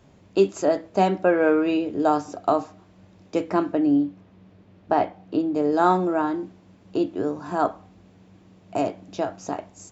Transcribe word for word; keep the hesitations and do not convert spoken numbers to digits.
it's a temporary loss of the company, but in the long run it will help at job sites